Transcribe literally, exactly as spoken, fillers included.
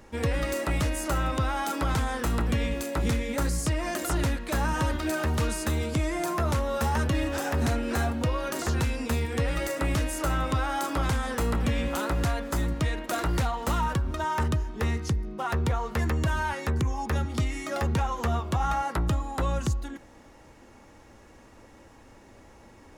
Верит словам о любви, ее сердце как лед после его обид. Она больше не верит словам о любви. Она теперь так холодна, лечит бокал вина, и кругом ее голова от того, что